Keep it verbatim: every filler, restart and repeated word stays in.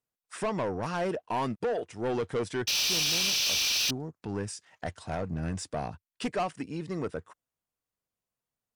From a ride on Bolt roller coaster to a moment of pure bliss at Cloud nine Spa. Kick off the evening with a